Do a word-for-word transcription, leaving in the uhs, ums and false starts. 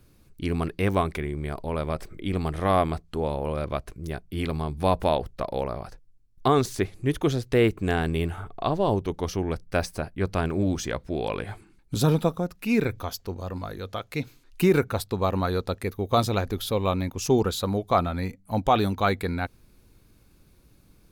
ilman evankeliumia olevat, ilman raamattua olevat ja ilman vapautta olevat. Anssi, nyt kun sä teit nää, niin avautuiko sulle tästä jotain uusia puolia? No sanotaanko, että kirkastui varmaan jotakin. Kirkastui varmaan jotakin, että kun kansanlähetyksessä ollaan niin kuin suuressa mukana, niin on paljon kaiken näköistä.